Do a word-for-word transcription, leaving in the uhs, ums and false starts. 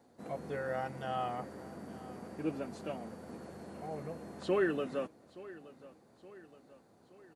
Up there on, uh... He lives on Stone. Oh, no. Sawyer lives up. Sawyer lives up. Sawyer lives up.